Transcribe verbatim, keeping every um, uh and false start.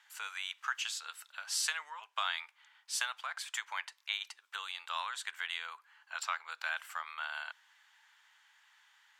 So the purchase of uh, Cineworld, buying Cineplex for two point eight billion dollars. Good video uh, talking about that from uh,